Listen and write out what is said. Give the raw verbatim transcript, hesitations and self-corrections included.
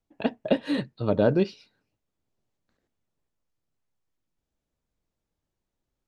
Aber dadurch